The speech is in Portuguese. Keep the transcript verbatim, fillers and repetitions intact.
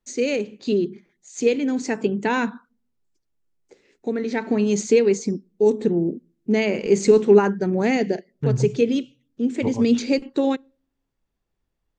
ser que, se ele não se atentar, como ele já conheceu esse outro, né, esse outro lado da moeda, pode ser Uhum. que ele, infelizmente, retorne